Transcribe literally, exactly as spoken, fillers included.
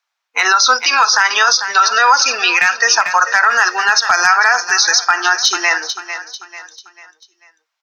En los últimos años, los nuevos inmigrantes aportaron algunas palabras de su español chileno.